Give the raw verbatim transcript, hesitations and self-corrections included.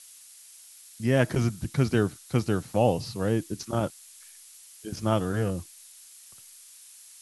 Yeah, because because they're because they're false, right? It's not it's not real.